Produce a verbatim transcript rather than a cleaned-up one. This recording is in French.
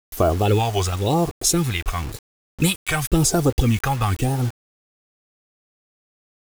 faire valoir vos avoirs sans vous les prendre. Mais quand vous pensez à votre premier compte bancaire,